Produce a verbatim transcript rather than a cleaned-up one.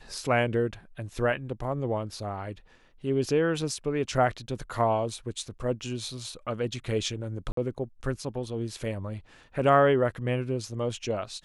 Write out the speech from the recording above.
slandered, and threatened upon the one side, he was irresistibly attracted to the cause which the prejudices of education and the political principles of his family had already recommended as the most just.